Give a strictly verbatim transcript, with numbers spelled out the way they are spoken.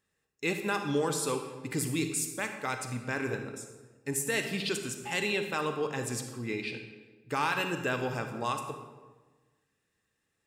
If not more so because we expect God to be better than us. Instead, he's just as petty and fallible as his creation. God and the devil have lost the